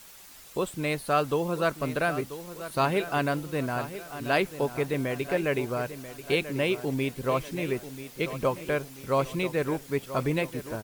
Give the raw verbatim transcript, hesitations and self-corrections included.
ਉਸ ਨੇ ਸਾਲ ਦੋ ਹਜ਼ਾਰ ਪੰਦਰਾਂ ਵਿੱਚ ਸਾਹਿਲ ਆਨੰਦ ਦੇ ਨਾਲ ਲਾਈਫ ਓਕੇ ਦੇ ਮੈਡੀਕਲ ਲੜੀਵਾਰ ਏਕ ਨਈ ਉਮੀਦ ਰੋਸ਼ਨੀ ਵਿੱਚ ਇੱਕ ਡਾਕਟਰ ਰੋਸ਼ਨੀ ਦੇ ਰੂਪ ਵਿੱਚ ਅਭਿਨੈ ਕੀਤਾ।